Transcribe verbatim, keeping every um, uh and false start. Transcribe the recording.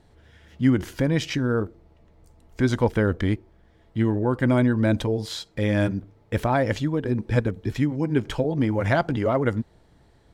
You had finished your physical therapy, you were working on your mentals, and if I, if you would had, to, if you wouldn't have told me what happened to you, I would have